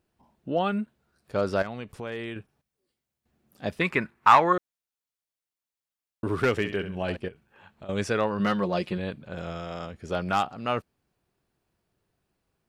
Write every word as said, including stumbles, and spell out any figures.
one, because I only played, I think, an hour. Really didn't like it. At least I don't remember liking it, because uh, I'm not. I'm not.